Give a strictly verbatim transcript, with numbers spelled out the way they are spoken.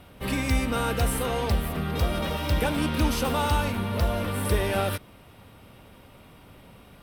כי עד הסוף גם יפלו שמיים